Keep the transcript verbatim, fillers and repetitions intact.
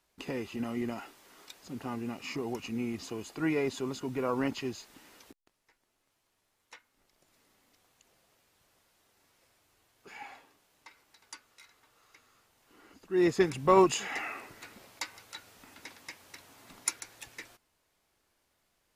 in case, you know, you're not, sometimes you're not sure what you need. So it's three eighths, so let's go get our wrenches. three eighths inch bolts.